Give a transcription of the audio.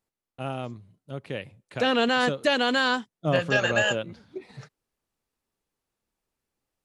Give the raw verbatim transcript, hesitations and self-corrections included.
Um. Okay. Da na na da na na. Oh, I forgot about that.